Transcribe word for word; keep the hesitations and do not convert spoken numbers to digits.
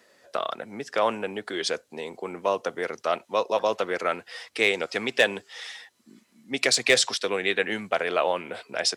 Mitkä on ne nykyiset niin kuin valtavirran, val, valtavirran keinot ja miten, mikä se keskustelu niiden ympärillä on näissä